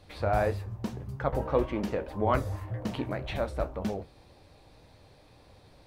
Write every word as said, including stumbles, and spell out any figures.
Size. A couple coaching tips. One, keep my chest up the whole